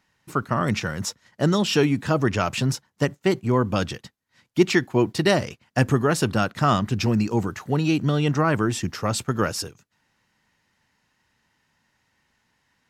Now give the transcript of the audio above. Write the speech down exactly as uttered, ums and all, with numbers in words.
for car insurance, and they'll show you coverage options that fit your budget. Get your quote today at Progressive dot com to join the over twenty-eight million drivers who trust Progressive.